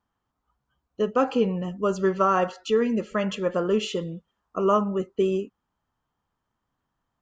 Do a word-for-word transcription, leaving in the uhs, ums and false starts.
The bucking was revived during the French Revolution along with the